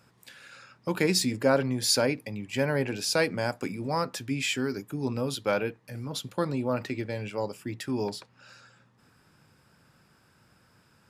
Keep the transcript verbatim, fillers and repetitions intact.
Okay, so you've got a new site and you've generated a sitemap, but you want to be sure that Google knows about it, and most importantly, you want to take advantage of all the free tools.